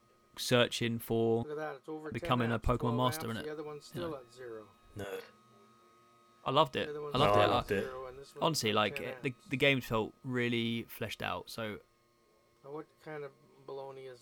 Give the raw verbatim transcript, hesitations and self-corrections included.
searching for becoming a Pokemon master, isn't it? The other one's still yeah. at zero. No. I loved it. I loved no, it. I loved it. Honestly, like it, the the game felt really fleshed out. So. What kind of baloney is